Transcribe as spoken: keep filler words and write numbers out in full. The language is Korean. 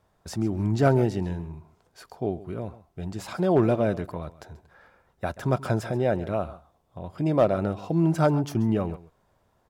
가슴이 웅장해지는 스코어고요. 왠지 산에 올라가야 될 것 같은 야트막한 산이 아니라 어, 흔히 말하는 험산준령,